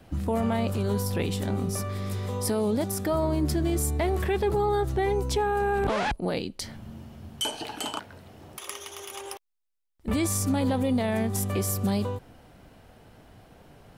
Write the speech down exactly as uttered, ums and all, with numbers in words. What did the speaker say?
for my illustrations. So let's go into this incredible adventure! Oh, wait. This, my lovely nerds, is my